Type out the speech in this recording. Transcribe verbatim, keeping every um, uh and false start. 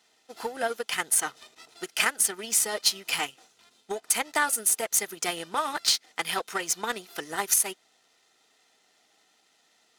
Walk all over cancer with Cancer Research U K. Walk ten thousand steps every day in March and help raise money for LifeSafe.